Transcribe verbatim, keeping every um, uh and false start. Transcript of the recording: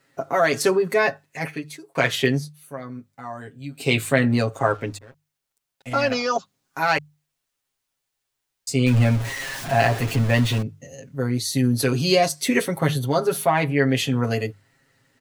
Uh, all right, so we've got actually two questions from our U K friend Neil Carpenter. And Hi, Neil. I seeing him uh, at the convention uh, very soon. So he asked two different questions. One's a five-year mission related.